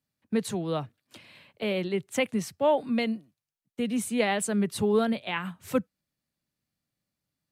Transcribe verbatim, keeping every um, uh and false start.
metoder. Øh, lidt teknisk sprog, men det de siger er altså, at metoderne er for